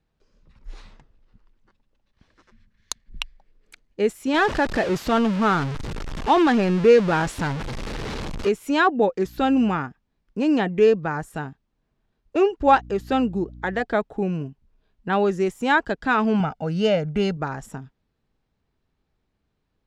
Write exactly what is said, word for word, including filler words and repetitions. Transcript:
Esia kaka esua no ho a ɔma hen do ebaasa. Esia bɔ esua no mu a nyenya do ebaasa. Mpoa esua no gu adaka kor mu. Na wɔdze esia akeka ho ma ɔyɛɛ do ebaasa.